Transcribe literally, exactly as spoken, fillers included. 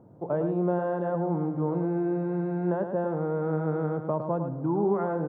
أيمانهم جنة فصدوا عن